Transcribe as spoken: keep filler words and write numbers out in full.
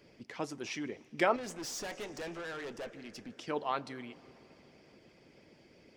because of the shooting. Gum is the second Denver area deputy to be killed on duty.